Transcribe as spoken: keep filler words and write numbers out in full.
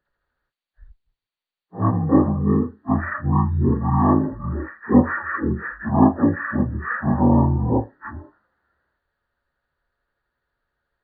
Sin embargo, ese mismo día las fuerzas austriacas se pusieron en marcha.